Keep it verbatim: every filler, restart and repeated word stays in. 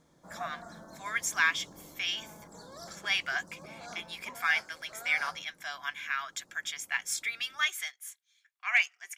com forward slash faith playbook, and you can find the links there and all the info on how to purchase that streaming license. All right, let's